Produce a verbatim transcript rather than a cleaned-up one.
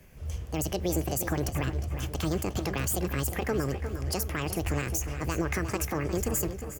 There is a good reason for this according to Peratt. The Kayenta pictograph signifies a critical moment just prior to the collapse of that more complex form into the simple.